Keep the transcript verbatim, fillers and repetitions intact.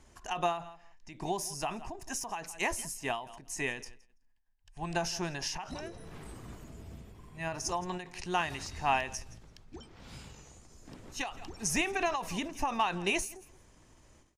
Aber die große Zusammenkunft ist doch als erstes hier aufgezählt. Wunderschöne Schatten. Ja, das ist auch nur eine Kleinigkeit. Tja, sehen wir dann auf jeden Fall mal im nächsten